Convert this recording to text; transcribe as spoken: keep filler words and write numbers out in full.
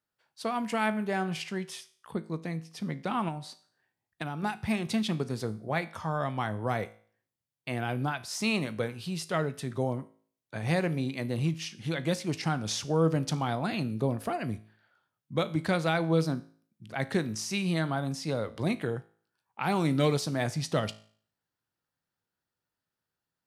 So I'm driving down the street, quick little thing to McDonald's, and I'm not paying attention, but there's a white car on my right, and I'm not seeing it, but he started to go ahead of me, and then he, he I guess he was trying to swerve into my lane and go in front of me. But because I wasn't, I couldn't see him, I didn't see a blinker, I only noticed him as he starts